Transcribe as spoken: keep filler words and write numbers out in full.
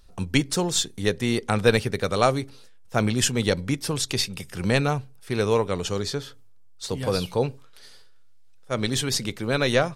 Beatles, γιατί αν δεν έχετε καταλάβει θα μιλήσουμε για Beatles και συγκεκριμένα, φίλε Δώρο, καλώς όρισες στο pod and com. Θα μιλήσουμε συγκεκριμένα για